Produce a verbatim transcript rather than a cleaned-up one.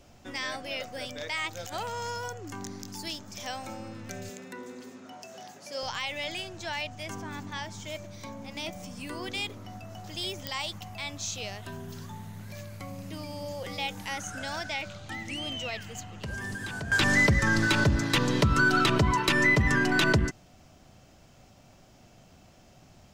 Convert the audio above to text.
Now we're going back home, sweet home. So I really enjoyed this farmhouse trip, and if you did, please like and share to let us know that you enjoyed this video.